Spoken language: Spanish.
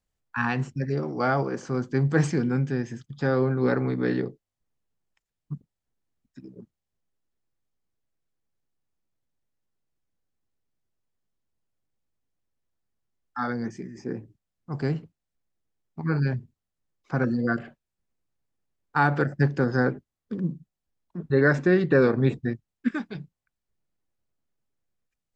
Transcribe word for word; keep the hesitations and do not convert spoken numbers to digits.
Ah, ¿en serio? Wow, eso está impresionante. Se escucha un lugar muy bello. Sí. Ah, venga, sí, sí, sí. Ok, órale, para llegar. Ah, perfecto. O sea, llegaste y te dormiste.